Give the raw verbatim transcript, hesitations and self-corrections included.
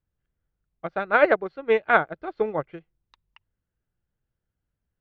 Ɔsannaa yɛ bosome a ɛtɔ so nwɔtwe.